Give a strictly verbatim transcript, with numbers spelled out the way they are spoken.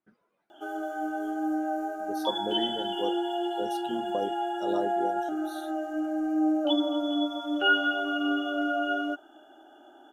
the submarine and were rescued by Allied warships.